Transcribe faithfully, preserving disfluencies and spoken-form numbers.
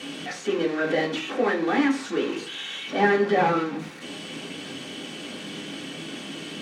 Seen in revenge porn last week, and um,